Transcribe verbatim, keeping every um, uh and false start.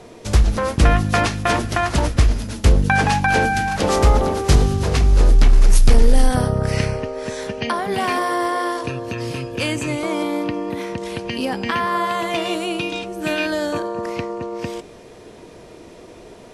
Your eyes.